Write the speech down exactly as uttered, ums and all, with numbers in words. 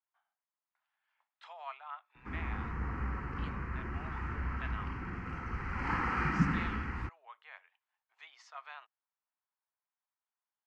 Tala med, inte om den andra. Ställ frågor, visa vän.